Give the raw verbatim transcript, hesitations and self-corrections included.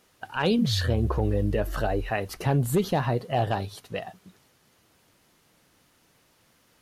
Einschränkungen der Freiheit kann Sicherheit erreicht werden.